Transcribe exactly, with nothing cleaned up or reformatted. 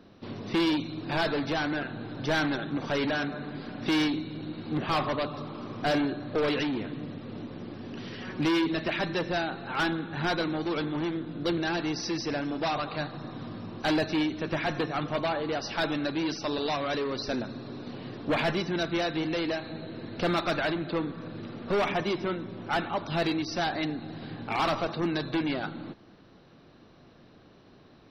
في هذا الجامع جامع نخيلان في محافظة القويعية لنتحدث عن هذا الموضوع المهم ضمن هذه السلسلة المباركة التي تتحدث عن فضائل أصحاب النبي صلى الله عليه وسلم. وحديثنا في هذه الليلة كما قد علمتم هو حديث عن أطهر نساء عرفتهن الدنيا